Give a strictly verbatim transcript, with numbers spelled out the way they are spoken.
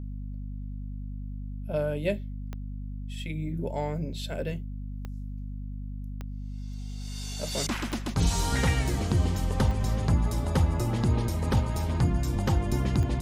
Uh, yeah. See you on Saturday. Have fun.